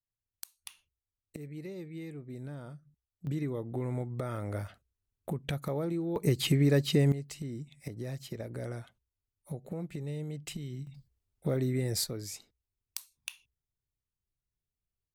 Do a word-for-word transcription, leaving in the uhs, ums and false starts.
Ebire ebyeru bina biri waggulu mu bbanga. Ku ttaka waliwo ekibira ky'emiti egya kiragala. Okumpi n'emiti waliwo ensozi.